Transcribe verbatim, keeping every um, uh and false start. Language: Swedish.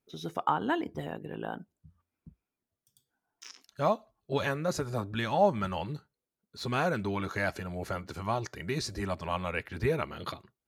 så får alla lite högre lön. Ja, och enda sättet att bli av med någon som är en dålig chef inom offentlig förvaltning, det är att se till att någon annan rekryterar människan.